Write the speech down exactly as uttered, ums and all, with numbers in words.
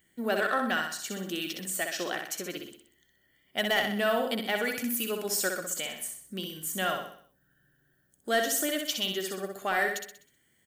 whether or not to engage in sexual activity, and that no in every conceivable circumstance means no. Legislative changes were required